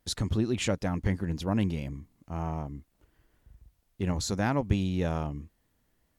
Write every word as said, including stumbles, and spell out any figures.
just completely shut down Pinkerton's running game. Um, you know, so that'll be um,